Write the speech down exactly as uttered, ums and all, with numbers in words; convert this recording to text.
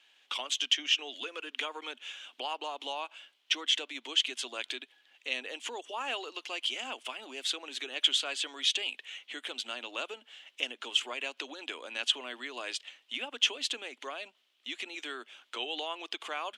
constitutional, limited government, blah, blah, blah. George W. Bush gets elected. And and for a while, it looked like, yeah, finally we have someone who's going to exercise some restraint. Here comes nine eleven, and it goes right out the window. And that's when I realized, you have a choice to make, Brian. You can either go along with the crowd